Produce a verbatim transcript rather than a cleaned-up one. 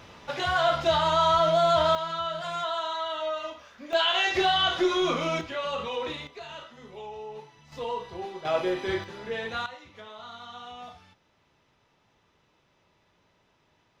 誰か空虚の輪郭をそっと撫でてくれないか